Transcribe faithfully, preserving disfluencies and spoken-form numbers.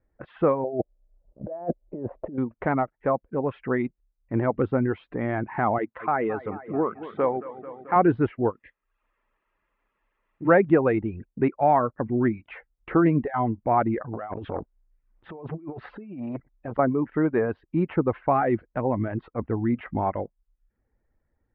So that is to kind of help illustrate and help us understand how a chiasm works. So how does this work? Regulating the R of reach, turning down body arousal. So as we will see, as I move through this, each of the five elements of the reach model